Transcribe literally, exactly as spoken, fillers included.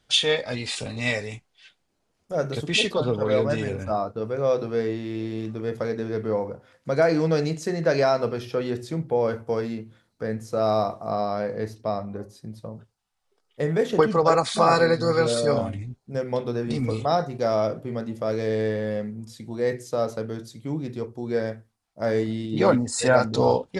piace agli stranieri. Guarda, su Capisci questo non cosa ci avevo voglio mai dire? pensato, però dovrei, dovrei fare delle prove. Magari uno inizia in italiano per sciogliersi un po' e poi pensa a espandersi, insomma. E invece Puoi tu già provare a fare lavoravi le tue nel, versioni. nel mondo Dimmi. dell'informatica prima di fare mm, sicurezza, cyber security, oppure Io ho hai... sei iniziato, cambiato? io